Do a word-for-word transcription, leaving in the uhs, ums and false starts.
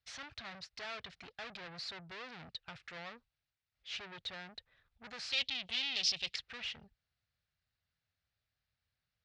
Sometimes doubt if the idea was so brilliant, after all, she returned, with a certain grimness of expression.